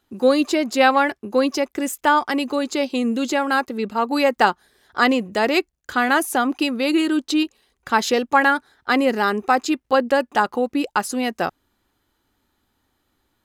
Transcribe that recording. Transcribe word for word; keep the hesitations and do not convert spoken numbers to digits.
गोंयचें जेवण गोंयचे क्रिस्तांव आनी गोंयचे हिंदू जेवणांत विभागूं येता आनी दरेक खाणा सामकी वेगळी रुची, खाशेलपणां आनी रांदपाची पद्दत दाखोवपी आसूं येता.